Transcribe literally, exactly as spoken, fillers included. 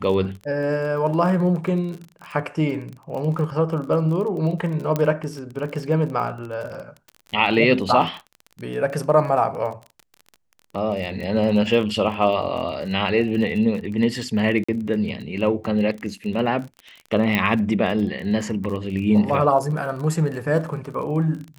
الجو ده؟ أه والله ممكن حاجتين، هو ممكن خسارته بالبالون دور، وممكن ان هو بيركز بيركز جامد مع ال عقليته مع- صح. بيركز بره الملعب اه. اه يعني انا انا شايف بصراحه ان عقليه فين- ان فينيسيوس مهاري جدا، يعني لو كان ركز في الملعب كان هيعدي بقى ال- الناس البرازيليين والله فعلا. العظيم انا الموسم اللي فات كنت بقول